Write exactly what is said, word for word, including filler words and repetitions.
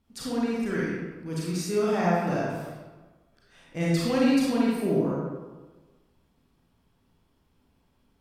twenty-three, which we still have left, in twenty twenty-four,